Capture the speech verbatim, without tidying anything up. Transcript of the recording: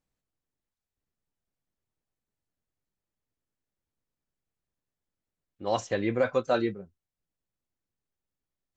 Nossa, e a Libra, quanto a Libra?